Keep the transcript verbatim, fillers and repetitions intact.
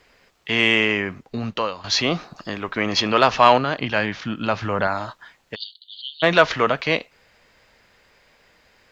eh, un todo, ¿sí? Eh, lo que viene siendo la fauna y la, la flora. Y la flora que